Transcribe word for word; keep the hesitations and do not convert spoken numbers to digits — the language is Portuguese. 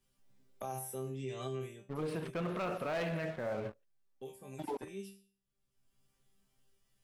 passando de ano e... E você ficando pra trás, né, cara? Pô, foi muito triste.